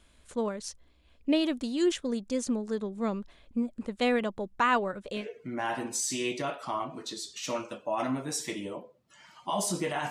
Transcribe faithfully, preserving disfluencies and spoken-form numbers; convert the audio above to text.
floors, made of the usually dismal little room, the veritable bower of Madden C A dot com, which is shown at the bottom of this video. Also get